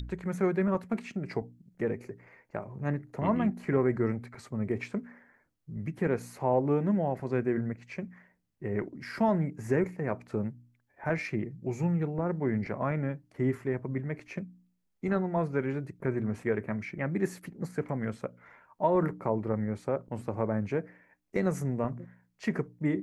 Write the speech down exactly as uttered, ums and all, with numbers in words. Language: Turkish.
Buradaki mesela ödemeyi atmak için de çok gerekli. Ya yani Hı hı. tamamen kilo ve görüntü kısmını geçtim. Bir kere sağlığını muhafaza edebilmek için e, şu an zevkle yaptığın her şeyi uzun yıllar boyunca aynı keyifle yapabilmek için inanılmaz derecede dikkat edilmesi gereken bir şey. Yani birisi fitness yapamıyorsa, ağırlık kaldıramıyorsa Mustafa bence en azından çıkıp bir